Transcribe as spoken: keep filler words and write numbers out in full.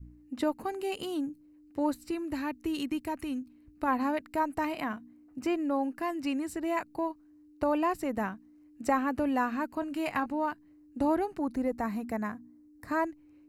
ᱡᱚᱠᱷᱚᱱ ᱜᱮ ᱤᱧ ᱯᱚᱥᱪᱤᱢ ᱫᱷᱟᱹᱨᱛᱤ ᱤᱫᱤ ᱠᱟᱛᱮᱧ ᱯᱟᱲᱦᱟᱣᱮᱫ ᱠᱟᱱ ᱛᱟᱦᱮᱸᱜᱼᱟ ᱡᱮ ᱱᱚᱝᱠᱟᱱ ᱡᱤᱱᱤᱥ ᱨᱮᱭᱟᱜ ᱠᱚ ᱛᱚᱞᱟᱥ ᱮᱫᱟ ᱡᱟᱦᱟᱸ ᱫᱚ ᱞᱟᱦᱟ ᱠᱷᱚᱱ ᱜᱮ ᱟᱵᱚᱣᱟᱜ ᱫᱷᱚᱨᱚᱢ ᱯᱩᱛᱷᱤ ᱨᱮ ᱛᱟᱦᱮᱸ ᱠᱟᱱᱟ, ᱠᱷᱟᱱ